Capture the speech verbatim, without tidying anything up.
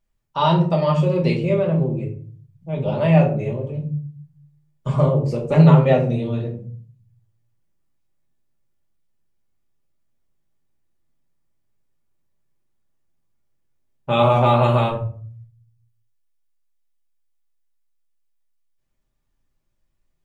आंध तमाशा तो देखी है मैंने मूवी। गाना याद नहीं है मुझे। हाँ हो सकता है, नाम याद नहीं है मुझे। हाँ हाँ हाँ हाँ हाँ।